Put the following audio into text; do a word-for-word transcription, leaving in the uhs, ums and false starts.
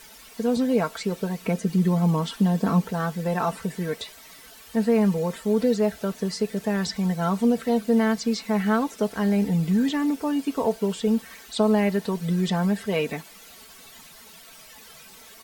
Het was een reactie op de raketten die door Hamas vanuit de enclave werden afgevuurd. Een V N-woordvoerder zegt dat de secretaris-generaal van de Verenigde Naties herhaalt dat alleen een duurzame politieke oplossing zal leiden tot duurzame vrede.